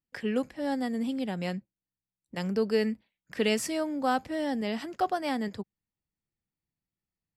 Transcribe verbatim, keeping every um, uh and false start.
글로 표현하는 행위라면 낭독은 글의 수용과 표현을 한꺼번에 하는 독